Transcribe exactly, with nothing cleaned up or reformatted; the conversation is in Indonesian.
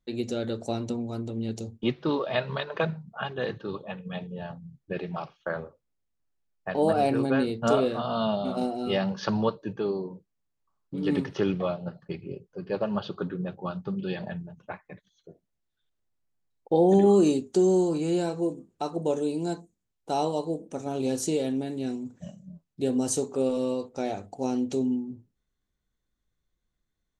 Begitu ada kuantum-kuantumnya tuh. Itu Ant-Man kan ada itu Ant-Man yang dari Marvel. Ant-Man oh, Ant-Man itu, kan, itu uh, ya. Uh, uh, yang semut itu hmm. jadi kecil banget kayak gitu. Dia kan masuk ke dunia kuantum tuh yang Ant-Man terakhir. Oh, Aduh. itu. Ya ya aku aku baru ingat. Tahu aku pernah lihat sih Ant-Man yang hmm. dia masuk ke kayak kuantum